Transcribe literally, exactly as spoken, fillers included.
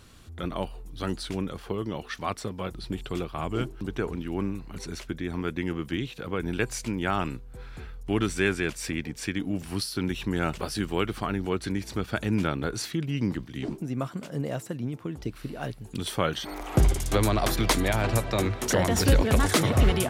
dann auch Sanktionen erfolgen. Auch Schwarzarbeit ist nicht tolerabel. Mit der Union als S P D haben wir Dinge bewegt, aber in den letzten Jahren wurde es sehr, sehr zäh. Die C D U wusste nicht mehr, was sie wollte. Vor allen Dingen wollte sie nichts mehr verändern. Da ist viel liegen geblieben. Sie machen in erster Linie Politik für die Alten. Das ist falsch. Wenn man eine absolute Mehrheit hat, dann kann man sich auch darum kümmern.